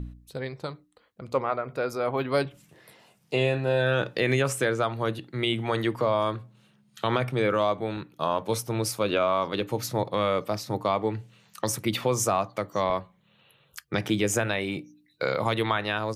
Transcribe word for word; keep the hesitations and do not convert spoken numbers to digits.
Szerintem. Nem tudom, Ádám, te ezzel hogy vagy? Én, én így azt érzem, hogy míg mondjuk a, a Mac Miller album, a Posthumous vagy a, vagy a Pop Smoke, uh, Pop Smoke album, azok így hozzáadtak a, neki így a zenei uh, hagyományához,